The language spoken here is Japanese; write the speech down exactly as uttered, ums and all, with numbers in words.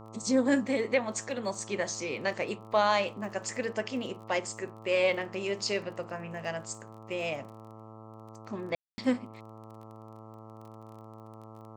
自分ででも作るの好きだし、なんかいっぱい、なんか作るときにいっぱい作って、なんか YouTube とか見ながら作って、ほんで